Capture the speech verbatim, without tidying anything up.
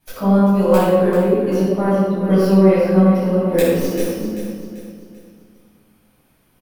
Columbia Library is a part of the Brazoria County Library System.